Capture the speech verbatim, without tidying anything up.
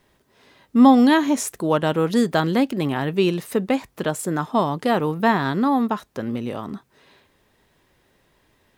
Många hästgårdar och ridanläggningar vill förbättra sina hagar och värna om vattenmiljön.